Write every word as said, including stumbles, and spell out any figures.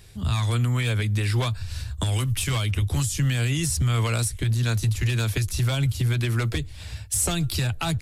à renouer avec des joies en rupture avec le consumérisme. Voilà ce que dit l'intitulé d'un festival qui veut développer cinq actes